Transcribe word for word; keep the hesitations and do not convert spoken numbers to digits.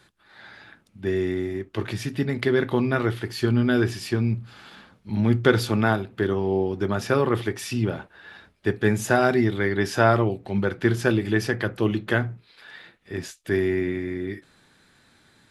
de, porque sí tienen que ver con una reflexión y una decisión muy personal, pero demasiado reflexiva, de pensar y regresar o convertirse a la Iglesia Católica, este,